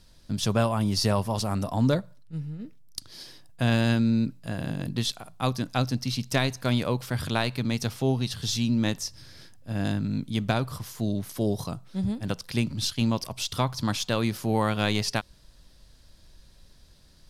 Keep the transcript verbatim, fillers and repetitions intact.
Um, zowel aan jezelf als aan de ander. Mm-hmm. Um, uh, dus aut- authenticiteit kan je ook vergelijken, metaforisch gezien, met um, je buikgevoel volgen. Mm-hmm. En dat klinkt misschien wat abstract, maar stel je voor, uh, je staat